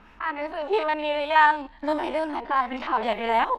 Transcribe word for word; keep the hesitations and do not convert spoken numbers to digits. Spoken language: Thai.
อ่านหนังสือพิมพ์วันนี้หรือยังทำไมเรื่องนั้นกลายเป็นข่าวใหญ่ไปแล้ว